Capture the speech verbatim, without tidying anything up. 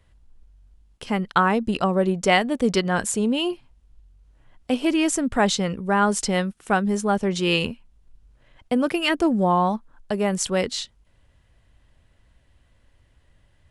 Can I be already dead that they did not see me? A hideous impression roused him from his lethargy. And looking at the wall against which